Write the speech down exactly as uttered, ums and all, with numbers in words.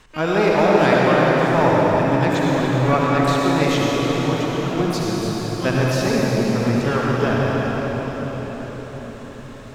I lay all night where I had fallen, and the next morning brought an explanation for the fortunate coincidence that had saved me from a terrible death.